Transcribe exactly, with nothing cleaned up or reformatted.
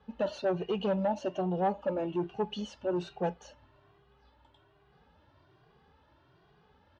Ils perçoivent également cet endroit comme un lieu propice pour le squat.